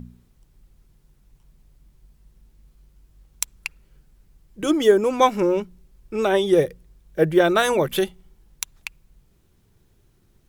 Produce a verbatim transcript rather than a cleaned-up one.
Dumienu mmɔ ho nnan yɛ aduanan nwɔtwe.